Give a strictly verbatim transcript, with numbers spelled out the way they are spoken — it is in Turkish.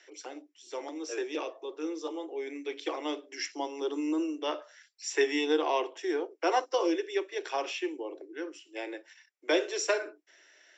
Sen zamanla evet. seviye atladığın zaman oyundaki ana düşmanlarının da seviyeleri artıyor. Ben hatta öyle bir yapıya karşıyım bu arada, biliyor musun? Yani bence sen